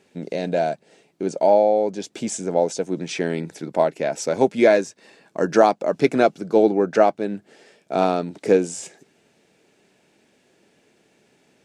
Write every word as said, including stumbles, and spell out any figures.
And uh, it was all just pieces of all the stuff we've been sharing through the podcast. So I hope you guys are drop are picking up the gold we're dropping, because um,